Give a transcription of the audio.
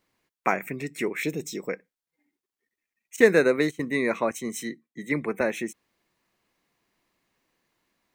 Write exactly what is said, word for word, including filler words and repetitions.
百分之九十的机会。现在的微信订阅号信息已经不再是